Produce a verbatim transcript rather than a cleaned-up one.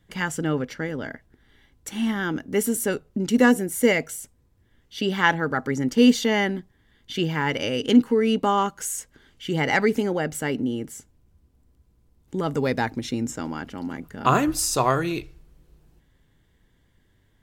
Casanova trailer. Damn, this is so... In two thousand six, she had her representation. She had a inquiry box. She had everything a website needs. Love the Wayback Machine so much. Oh, my God. I'm sorry.